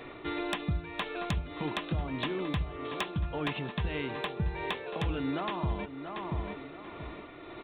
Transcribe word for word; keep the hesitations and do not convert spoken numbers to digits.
Hooked on you, or you can say all in all.